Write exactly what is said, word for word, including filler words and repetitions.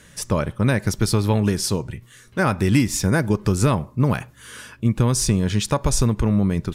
histórico, né? Que as pessoas vão ler sobre. Não é uma delícia, né? Gotosão? Não é. Então, assim, a gente tá passando por um momento